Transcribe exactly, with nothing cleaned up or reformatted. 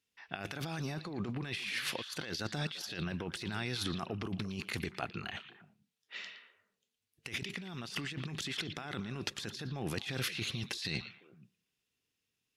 A trvá nějakou dobu, než v ostré zatáčce nebo při nájezdu na obrubník vypadne. Tehdy k nám na služebnu přišli pár minut před sedmou večer všichni tři.